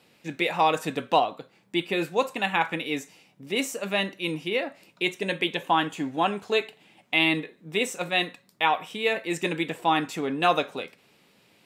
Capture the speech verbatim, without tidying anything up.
is a bit harder to debug, because what's going to happen is this event in here, it's going to be defined to one click, and this event out here is going to be defined to another click.